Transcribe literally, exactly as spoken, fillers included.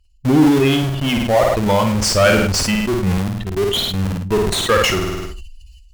Moodily, he walked along the side of the steep ravine to which the little structure